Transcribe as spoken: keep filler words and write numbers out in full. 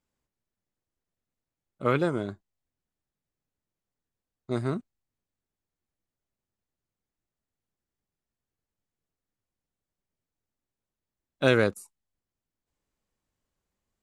Öyle mi? Hı hı. Evet.